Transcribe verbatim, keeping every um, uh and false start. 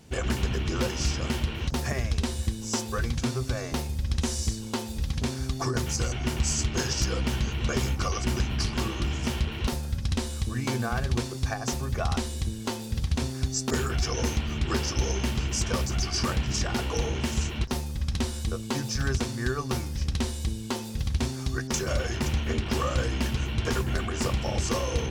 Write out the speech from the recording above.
Every manipulation, pain spreading through the veins. Crimson, suspicion, making colors bleed truth. Reunited with the past forgotten. Spiritual, ritual, skeletons are shredded in shackles. The future is a mere illusion. Retained, ingrained, bitter memories of falsehood.